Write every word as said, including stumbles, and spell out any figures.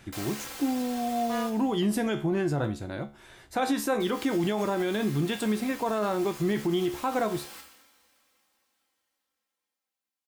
그리고 축구로 인생을 보낸 사람이잖아요. 사실상 이렇게 운영을 하면은 문제점이 생길 거라는 걸 분명히 본인이 파악을 하고 있습니다.